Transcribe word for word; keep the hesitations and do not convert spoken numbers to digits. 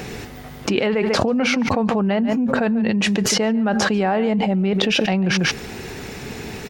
Die elektronischen Komponenten können in speziellen Materialien hermetisch eingeschlossen werden.